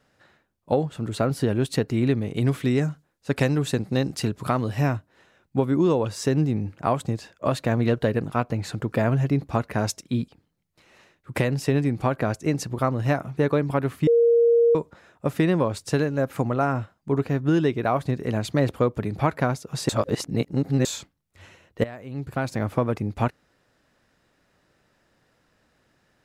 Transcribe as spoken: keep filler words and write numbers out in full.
Og som du samtidig har lyst til at dele med endnu flere, så kan du sende den ind til programmet her, hvor vi udover at sende dine afsnit, også gerne vil hjælpe dig i den retning, som du gerne vil have din podcast i. Du kan sende din podcast ind til programmet her, ved at gå ind på Radio fire og finde vores Talentlab-formular, hvor du kan vedlægge et afsnit eller en smagsprøve på din podcast og se så der er ingen begrænsninger for, hvad din podcast